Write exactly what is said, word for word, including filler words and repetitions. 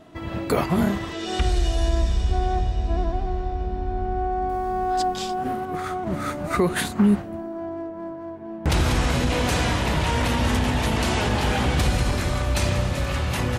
कहाँ है? रोशनी